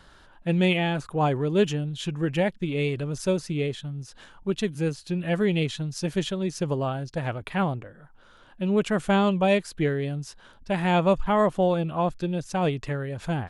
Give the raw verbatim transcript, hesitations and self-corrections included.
and may ask why religion should reject the aid of associations which exist in every nation sufficiently civilized to have a calendar, and which are found by experience to have a powerful and often a salutary effect.